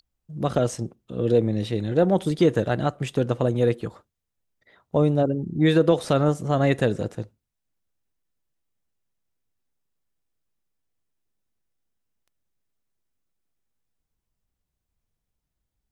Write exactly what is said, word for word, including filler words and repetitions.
Bakarsın RAM'ine şeyine. RAM otuz iki yeter. Hani altmış dörde falan gerek yok. Oyunların yüzde doksanı sana yeter zaten.